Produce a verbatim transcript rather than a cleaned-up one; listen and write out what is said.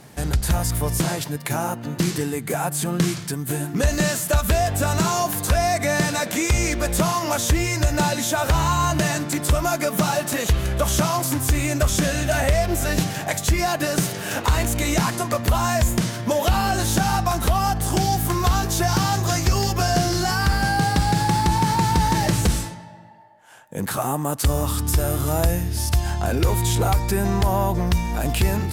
Eine Taskforce zeichnet Karten, die Delegation liegt im Wind. Minister wittern Aufträge, Energie, Betonmaschinen. Ali Schara nennt die Trümmer gewaltig, doch Chancen ziehen, doch Schilder heben sich. Ex-Dschihadist, einst gejagt und bepreist. Moralischer Bankrott, rufen manche andere jubeln leis. In Kramatorsk zerreißt ein Luftschlag den Morgen, ein Kind